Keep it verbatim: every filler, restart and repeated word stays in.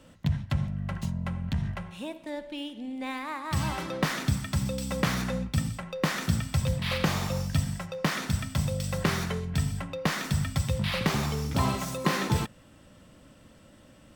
Hit the beat now.